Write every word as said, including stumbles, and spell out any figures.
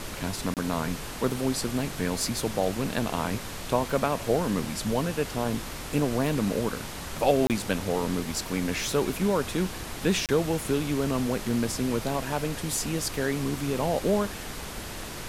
Cast number nine, where the voice of Night Vale, Cecil Baldwin, and I talk about horror movies one at a time in a random order. I've always been horror movie squeamish, so if you are too, this show will fill you in on what you're missing without having to see a scary movie at all, or